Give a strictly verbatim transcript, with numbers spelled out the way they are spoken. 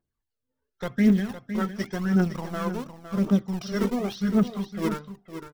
Capella pràcticament enrunada però que conserva la seva estructura.